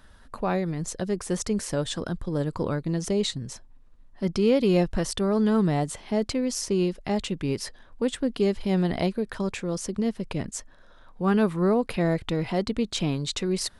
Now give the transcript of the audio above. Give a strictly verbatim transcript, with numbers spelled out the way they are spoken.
Requirements of existing social and political organizations. A deity of pastoral nomads had to receive attributes which would give him an agricultural significance. One of rural character had to be changed to respect